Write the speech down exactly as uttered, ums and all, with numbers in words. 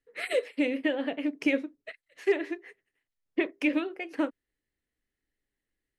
Thì bây giờ em kiếm em kiếm cách nào